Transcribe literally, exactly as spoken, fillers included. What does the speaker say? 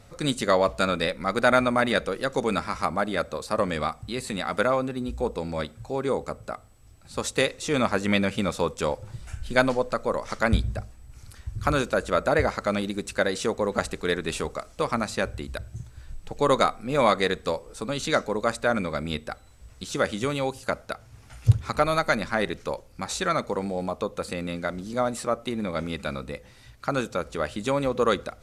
ろくにちが終わったので、マグダラのマリアとヤコブの母マリアとサロメはイエスに油を塗りに行こうと思い、香料を買った。そして週の初めの日の早朝、日が昇った頃、墓に行った。彼女たちは誰が墓の入り口から石を転がしてくれるでしょうかと話し合っていた。ところが目を上げると、その石が転がしてあるのが見えた。石は非常に大きかった。墓の中に入ると、真っ白な衣をまとった青年が右側に座っているのが見えたので、彼女たちは非常に驚いた。